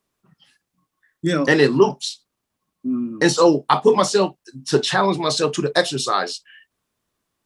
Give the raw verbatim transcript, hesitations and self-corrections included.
Yeah. And it loops. Mm. And so I put myself to challenge myself to the exercise.